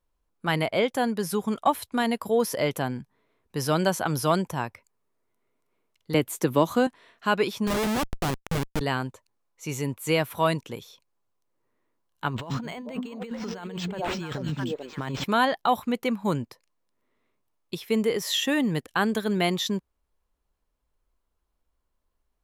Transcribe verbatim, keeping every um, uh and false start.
Meine Eltern besuchen oft meine Großeltern, besonders am Sonntag. Letzte Woche habe ich neue Nachbarn kennengelernt. Sie sind sehr freundlich. Am Wochenende gehen wir zusammen spazieren, manchmal auch mit dem Hund. Ich finde es schön, mit anderen Menschen